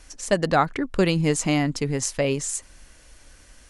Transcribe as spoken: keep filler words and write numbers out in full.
said the doctor, putting his hand to his face.